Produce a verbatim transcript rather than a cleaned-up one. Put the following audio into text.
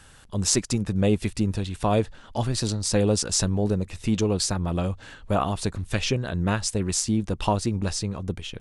On the sixteenth of May fifteen thirty-five, officers and sailors assembled in the Cathedral of Saint Malo, where after confession and mass they received the parting blessing of the bishop.